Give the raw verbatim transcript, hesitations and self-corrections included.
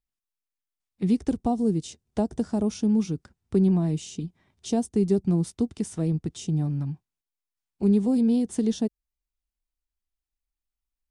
Виктор Павлович так-то хороший мужик, понимающий, часто идет на уступки своим подчиненным. У него имеется лишь